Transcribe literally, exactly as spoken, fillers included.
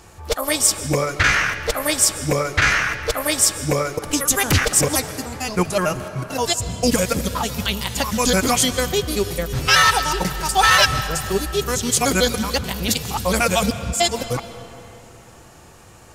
Erase what? Erase what? Erase what? Each record so like no around. No this okay the I I attack more than she very you here. Ah! Let's do it first we start then.